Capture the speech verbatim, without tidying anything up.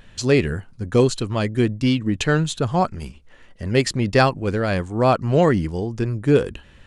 Later, the ghost of my good deed returns to haunt me, and makes me doubt whether I have wrought more evil than good.